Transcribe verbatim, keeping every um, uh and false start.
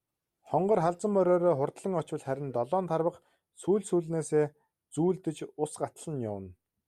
Хонгор халзан мориороо хурдлан очвол харин долоон тарвага сүүл сүүлнээсээ зүүлдэж ус гатлан явна.